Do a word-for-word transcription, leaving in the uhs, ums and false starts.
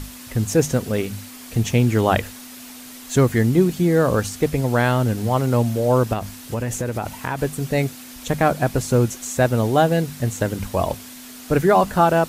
consistently can change your life. So if you're new here or skipping around and want to know more about what I said about habits and things, check out episodes seven eleven and seven twelve. But if you're all caught up,